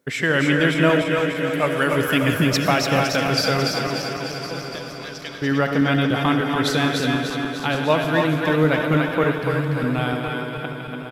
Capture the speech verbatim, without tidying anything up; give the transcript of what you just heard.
For sure. I mean, there's no cover everything in these podcast episodes. We recommend it one hundred percent, and I love reading through it. I couldn't put it down, and uh,